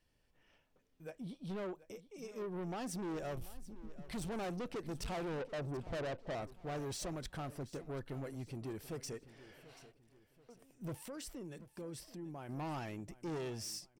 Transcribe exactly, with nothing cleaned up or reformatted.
You know, it, it reminds me of, because when I look at the title of your TEDx talk, why there's so much conflict at work and what you can do to fix it, the first thing that goes through my mind is